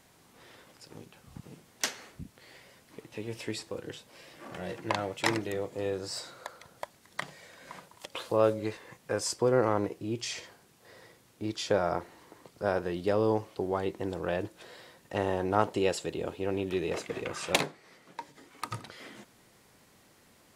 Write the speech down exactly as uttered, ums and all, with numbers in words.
Okay, take your three splitters. Alright, now what you're going to do is plug a splitter on each, each uh, uh, the yellow, the white, and the red, and not the S video. You don't need to do the S video. So